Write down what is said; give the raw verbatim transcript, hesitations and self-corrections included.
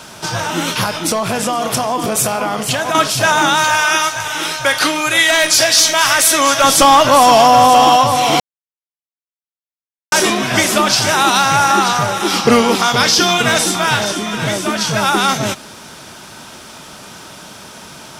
حتی هزار تا پسرم که داشتم به کوری چشم حسود و ساوا میذاشتم رو همشون اسمت میذاشتم